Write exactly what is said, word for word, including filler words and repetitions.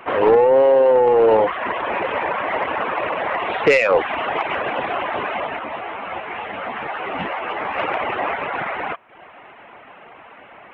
Oh, céu.